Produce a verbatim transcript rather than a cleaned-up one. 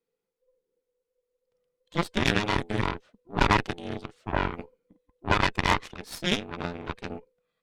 just to get an idea of what I could use it for, what I could actually see when I'm looking